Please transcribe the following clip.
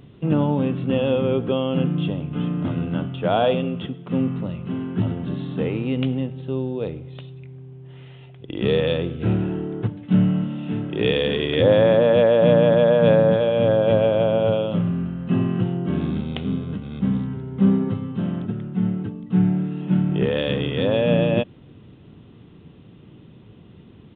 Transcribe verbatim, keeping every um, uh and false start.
No, it's never gonna change. I'm not trying to complain. I'm just saying it's a waste. Yeah, yeah. Yeah, yeah. Mm-hmm. Yeah, yeah.